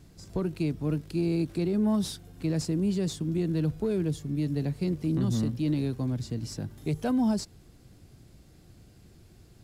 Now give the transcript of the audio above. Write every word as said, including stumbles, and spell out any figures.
¿Por qué? Porque queremos que la semilla es un bien de los pueblos, es un bien de la gente y no uh-huh. se tiene que comercializar. Estamos haciendo